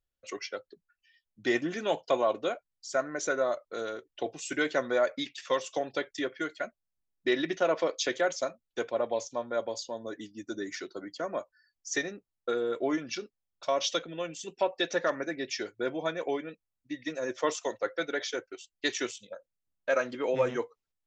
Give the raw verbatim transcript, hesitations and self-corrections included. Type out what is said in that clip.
çok şey yaptım. Belli noktalarda sen mesela e, topu sürüyorken veya ilk first contact'ı yapıyorken belli bir tarafa çekersen, depara basman veya basmanla ilgili de değişiyor tabii ki ama senin e, oyuncun karşı takımın oyuncusunu pat diye tek hamlede geçiyor. Ve bu hani oyunun bildiğin hani first contact'ta direkt şey yapıyorsun. Geçiyorsun yani. Herhangi bir olay Hı-hı. yok.